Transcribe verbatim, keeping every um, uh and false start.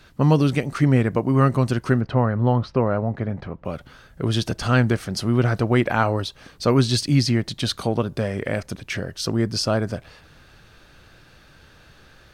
My mother was getting cremated, but we weren't going to the crematorium. Long story, I won't get into it, but it was just a time difference. So we would have to wait hours. So it was just easier to just call it a day after the church. So we had decided that